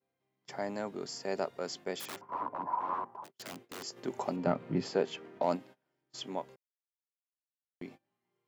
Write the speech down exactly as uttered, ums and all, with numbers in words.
China will set up a special scientists to conduct research on smog.